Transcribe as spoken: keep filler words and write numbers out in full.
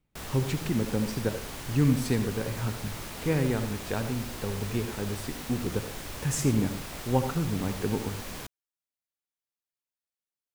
ꯍꯧꯖꯤꯛꯀꯤ ꯃꯇꯝꯁꯤꯗ ꯌꯨꯝ ꯁꯦꯝꯕꯗ ꯑꯩꯍꯥꯛꯅ ꯀꯌꯥ ꯌꯥꯝꯅ ꯆꯥꯗꯤꯡ ꯇꯧꯕꯒꯦ ꯍꯥꯏꯕꯁꯤ ꯎꯕꯗ ꯇꯁꯦꯡꯅ ꯋꯥꯈꯜ ꯅꯨꯡꯉꯥꯏꯇꯕ ꯑꯣꯏ ꯫